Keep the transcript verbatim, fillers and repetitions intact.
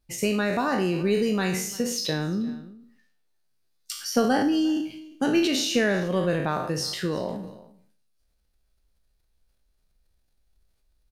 I say my body, really my system. So let me, let me just share a little bit about this tool.